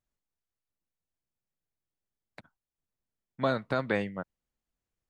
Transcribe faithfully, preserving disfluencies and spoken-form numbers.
Mano, também, mano.